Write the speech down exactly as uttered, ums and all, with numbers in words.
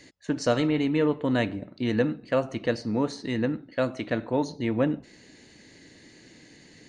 سدسا غير ميلي ميلو طوناكي يلم كراز تيكال سموس يلم كراز تيكال كوز يون